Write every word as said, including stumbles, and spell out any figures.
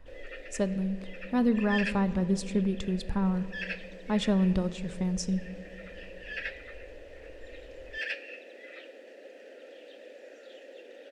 said Link, rather gratified by this tribute to his power. "I shall indulge your fancy."